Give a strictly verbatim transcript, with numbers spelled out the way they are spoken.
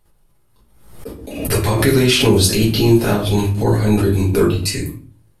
The population was eighteen thousand four hundred thirty-two.